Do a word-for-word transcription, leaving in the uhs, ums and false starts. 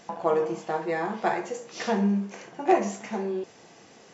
quality stuff, yeah. But I just can't. Sometimes I just can't.